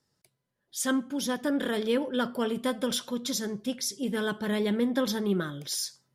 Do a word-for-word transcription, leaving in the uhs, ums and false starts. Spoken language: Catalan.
S'han posat en relleu la qualitat dels cotxes antics i de l'aparellament dels animals.